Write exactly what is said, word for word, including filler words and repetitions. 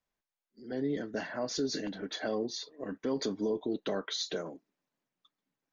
Many of the houses and hotels are built of local dark stone.